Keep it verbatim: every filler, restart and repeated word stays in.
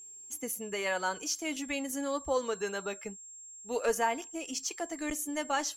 listesinde yer alan iş tecrübenizin olup olmadığına bakın. Bu özellikle işçi kategorisinde baş